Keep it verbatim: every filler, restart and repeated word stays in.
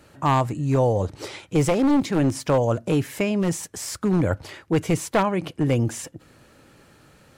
of Youghal is aiming to install a famous schooner with historic links